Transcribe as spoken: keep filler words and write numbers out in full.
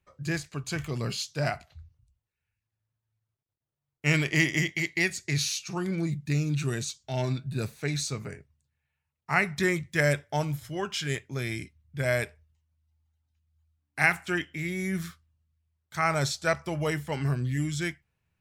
this particular step. And it, it, it's extremely dangerous on the face of it. I think that, unfortunately, that after Eve kind of stepped away from her music,